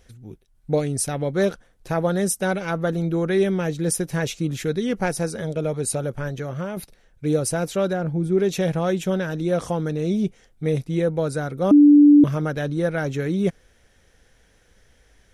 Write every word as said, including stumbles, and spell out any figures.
بود. با این سوابق توانست در اولین دوره مجلس تشکیل شده پس از انقلاب سال پنجاه و هفت ریاست را در حضور چهرهایی چون علی خامنه‌ای، مهدی بازرگان، محمد علی رجایی